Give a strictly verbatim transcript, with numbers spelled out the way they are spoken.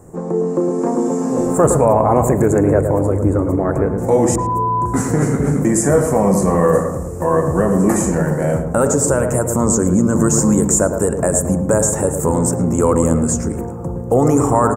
First of all, I don't think there's any headphones like these on the market. Oh, sh These headphones are, are revolutionary, man. Electrostatic headphones are universally accepted as the best headphones in the audio industry. Only hard